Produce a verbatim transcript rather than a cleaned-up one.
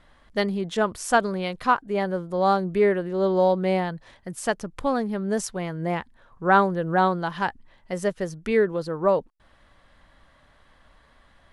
Then he jumped suddenly and caught the end of the long beard of the little old man, and set to pulling him this way and that, round and round the hut, as if his beard was a rope.